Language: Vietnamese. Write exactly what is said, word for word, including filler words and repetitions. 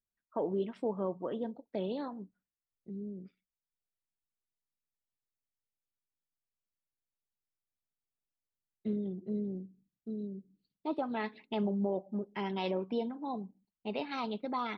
khẩu vị nó phù hợp với dân quốc tế không? Ừ. Ừ. Ừ. Ừ. Nói chung là ngày mùng một, à ngày đầu tiên đúng không, ngày thứ hai, ngày thứ ba